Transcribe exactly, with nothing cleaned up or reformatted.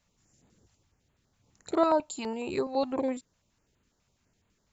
кракен и его друзья